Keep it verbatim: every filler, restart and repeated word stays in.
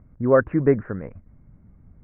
You are too big for me.